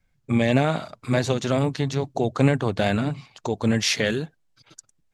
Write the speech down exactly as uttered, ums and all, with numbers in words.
मैं ना मैं सोच रहा हूँ कि जो कोकोनट होता है ना, कोकोनट शेल,